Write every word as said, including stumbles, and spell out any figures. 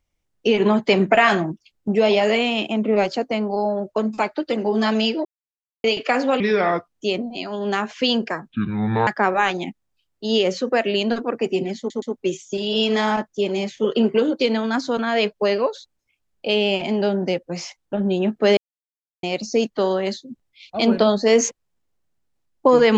irnos temprano. Yo allá de, en Riohacha tengo un contacto, tengo un amigo que de casualidad tiene una finca, Tiene una... una cabaña, y es súper lindo porque tiene su, su piscina, tiene su, incluso tiene una zona de juegos eh, en donde pues los niños pueden tenerse y todo eso. Ah, bueno. Entonces Sí. podemos